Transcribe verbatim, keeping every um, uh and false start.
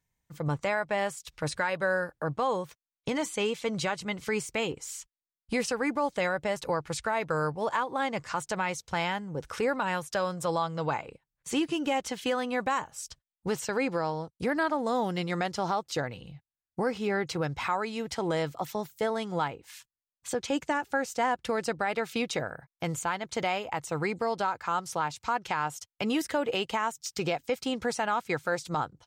from a therapist, prescriber, or both in a safe and judgment-free space. Your Cerebral therapist or prescriber will outline a customized plan with clear milestones along the way, so you can get to feeling your best. With Cerebral, you're not alone in your mental health journey. We're here to empower you to live a fulfilling life. So take that first step towards a brighter future and sign up today at Cerebral.com slash podcast and use code ACAST to get fifteen percent off your first month.